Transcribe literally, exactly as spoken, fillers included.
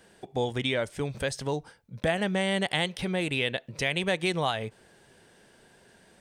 Football Video Film Festival, bannerman and comedian Danny McGinlay